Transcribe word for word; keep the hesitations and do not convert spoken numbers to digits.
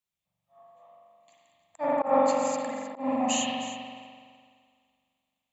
Как бороться с крюком мыши?